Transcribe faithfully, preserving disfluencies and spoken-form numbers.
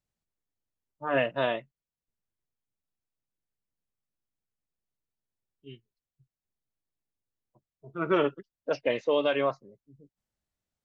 はいはい。うん。確かにそうなりますね。